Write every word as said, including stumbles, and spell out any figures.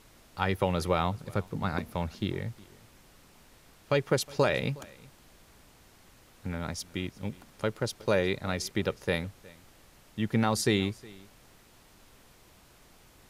iPhone as well. If I put my iPhone here, if I press play, and then I speed, oh, if I press play and I speed up thing, you can now see